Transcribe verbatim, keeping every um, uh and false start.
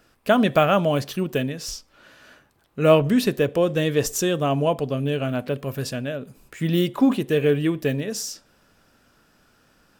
Quand mes parents m'ont inscrit au tennis, leur but, c'était pas d'investir dans moi pour devenir un athlète professionnel. Puis les coûts qui étaient reliés au tennis,